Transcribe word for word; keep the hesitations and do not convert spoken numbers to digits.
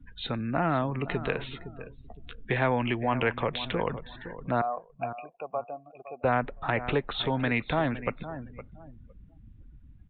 So now look at this. We have only one record stored. Now I click the button, look at that. I click so many times, but